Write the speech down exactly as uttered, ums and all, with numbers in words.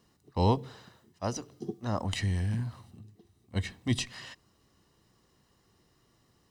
خب فرض نه اوکیه اوکی میچ